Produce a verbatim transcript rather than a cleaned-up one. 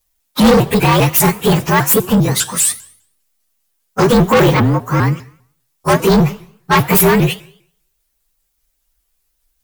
Heille pitää jaksaa kertoa sitten joskus. Otin koiran mukaan. Otin, vaikka se on yhtä.